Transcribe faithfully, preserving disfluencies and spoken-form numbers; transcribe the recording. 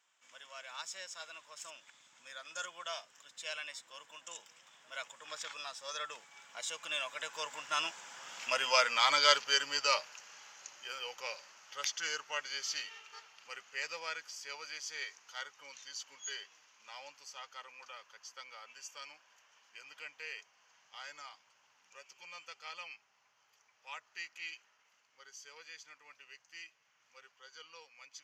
మరి వారి ఆశయ సాధన కోసం మీరందరూ కూడా కృషి చేయాలనేసి కోరుకుంటూ మరి ఆ కుటుంబ సభ్యులు నా సోదరుడు అశోక్ నేను ఒకటే కోరుకుంటున్నాను. మరి వారి నాన్నగారి పేరు మీద ఒక ట్రస్ట్ ఏర్పాటు చేసి మరి పేదవారికి సేవ చేసే కార్యక్రమం తీసుకుంటే నా వంతు సహకారం కూడా ఖచ్చితంగా అందిస్తాను. ఎందుకంటే ఆయన బ్రతుకున్నంత కాలం పార్టీకి మరి సేవ చేసినటువంటి వ్యక్తి, మరి ప్రజల్లో మంచి